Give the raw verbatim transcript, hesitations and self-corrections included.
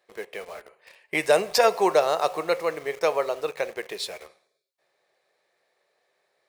పెట్టేవాడు. ఇదంతా కూడా అక్కడున్నటువంటి మిగతా వాళ్ళందరూ కనిపెట్టేశారు.